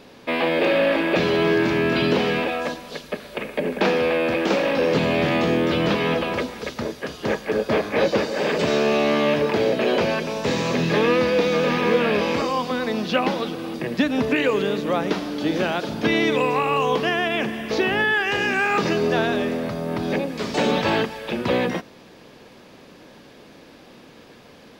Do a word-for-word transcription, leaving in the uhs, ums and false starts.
Didn't feel just right. She got fever all day, chills at night.